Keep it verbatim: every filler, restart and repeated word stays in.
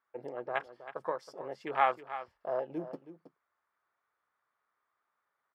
anything like that, of course, unless you have uh, loop